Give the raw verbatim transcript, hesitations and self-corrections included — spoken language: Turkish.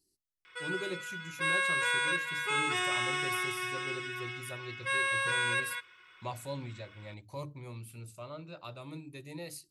Onu böyle küçük düşürmeye çalışıyor. Böyle işte soruyor işte Amerika işte size böyle bir vergi zam getirdi. Ekonominiz mahvolmayacak mı? Yani korkmuyor musunuz falan da adamın dediğine